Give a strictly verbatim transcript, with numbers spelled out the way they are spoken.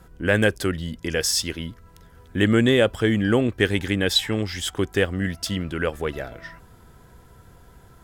l'Anatolie et la Syrie, les mener après une longue pérégrination jusqu'au terme ultime de leur voyage.